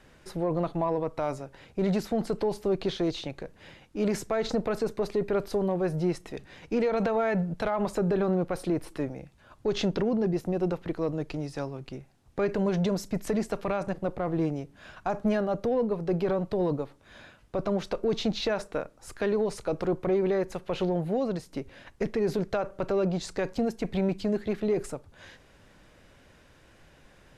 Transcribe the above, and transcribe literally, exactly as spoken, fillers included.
в органах малого таза, или дисфункция толстого кишечника, или спаечный процесс послеоперационного воздействия, или родовая травма с отдаленными последствиями. Очень трудно без методов прикладной кинезиологии. Поэтому ждем специалистов разных направлений, от неонатологов до геронтологов, потому что очень часто сколиоз, который проявляется в пожилом возрасте, это результат патологической активности примитивных рефлексов.